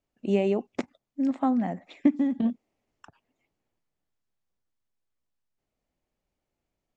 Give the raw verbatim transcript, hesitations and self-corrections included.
E aí eu não falo nada.